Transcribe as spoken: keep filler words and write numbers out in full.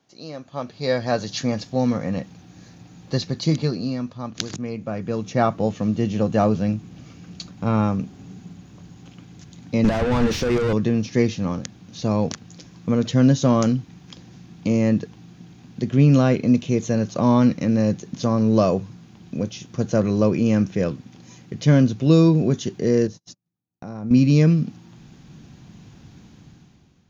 This E M pump here has a transformer in it. This particular E M pump was made by Bill Chappell from Digital Dowsing. Um, and I wanted to show you a little demonstration on it. So I'm going to turn this on, and the green light indicates that it's on and that it's on low, which puts out a low E M field. It turns blue, which is uh, medium,